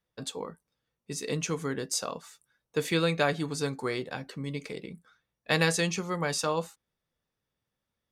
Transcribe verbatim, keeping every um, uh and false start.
mentor, his introverted self, the feeling that he wasn't great at communicating. And as an introvert myself,